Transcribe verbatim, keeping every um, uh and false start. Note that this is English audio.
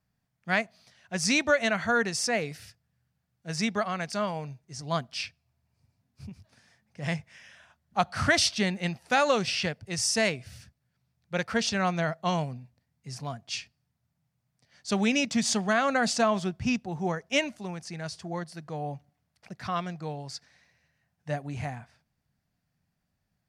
right? A zebra in a herd is safe. A zebra on its own is lunch, okay? A Christian in fellowship is safe, but a Christian on their own is lunch. So we need to surround ourselves with people who are influencing us towards the goal, the common goals that we have.